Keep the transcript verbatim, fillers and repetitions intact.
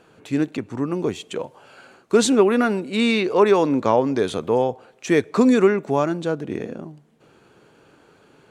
뒤늦게 부르는 것이죠. 그렇습니다. 우리는 이 어려운 가운데서도 주의 긍휼을 구하는 자들이에요.